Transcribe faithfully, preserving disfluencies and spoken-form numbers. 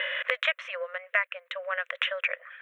the gypsy woman beckoned to one of the children.